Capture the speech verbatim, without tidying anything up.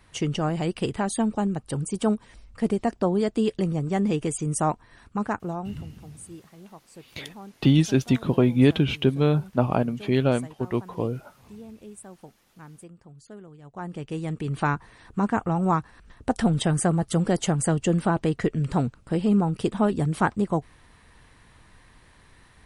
存在喺其他相關物種之中。佢哋得到一啲令人欣喜嘅線索。馬格朗同同事喺學術期刊。Dies ist die korrigierte Stimme nach einem Fehler im Protokoll。D N A 修復癌症同衰老有關嘅基因變化。馬格朗話：不同長壽物種嘅長壽進化秘訣唔同，佢希望揭開引發呢個。